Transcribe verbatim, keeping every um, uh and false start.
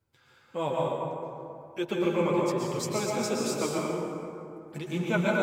No, je to problematické. Dostali jsme se do stavu, kdy internet